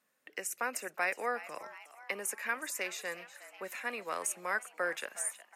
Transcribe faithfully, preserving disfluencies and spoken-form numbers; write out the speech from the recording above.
is sponsored by Oracle and is a conversation with Honeywell's Mark Burgess.